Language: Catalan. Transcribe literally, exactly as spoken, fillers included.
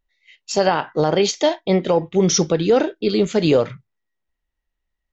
Serà la resta entre el punt superior i l'inferior.